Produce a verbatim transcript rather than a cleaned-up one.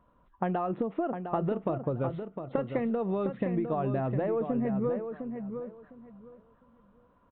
and also for and also other, purposes. other purposes. Such kind of works Such can be called as diversion head works.